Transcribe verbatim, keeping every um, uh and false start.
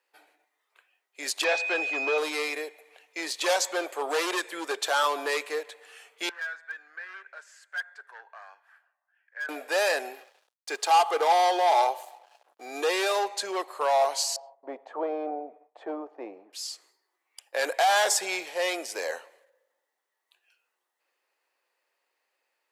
He's just been humiliated. He's just been paraded through the town naked. He has been made a spectacle of. And then, to top it all off, nailed to a cross between two thieves. And as he hangs there,